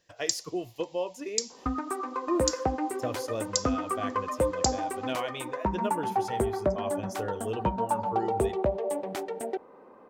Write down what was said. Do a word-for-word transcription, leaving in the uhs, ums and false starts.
high school football team. Tough sledding uh, back in a team like that. But no, I mean, the numbers for Sam Houston's offense, they're a little bit more improved. They